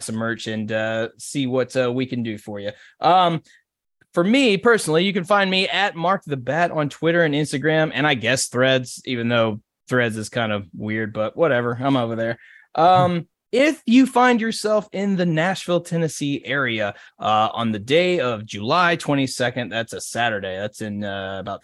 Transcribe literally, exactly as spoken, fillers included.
some merch and uh, see what uh, we can do for you. Um, for me personally, you can find me at Mark the Bat on Twitter and Instagram, and I guess Threads, even though Threads is kind of weird, but whatever. I'm over there. Um, if you find yourself in the Nashville, Tennessee area uh, on the day of July twenty-second, that's a Saturday. That's in uh, about